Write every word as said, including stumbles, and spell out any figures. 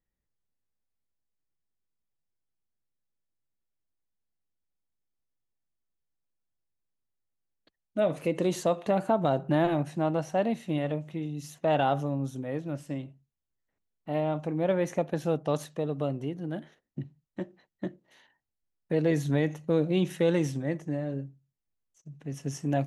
Não, eu fiquei triste só por ter acabado, né? O final da série, enfim, era o que esperávamos mesmo, assim. É a primeira vez que a pessoa torce pelo bandido, né? Felizmente, ou infelizmente, né? Você pensa assim na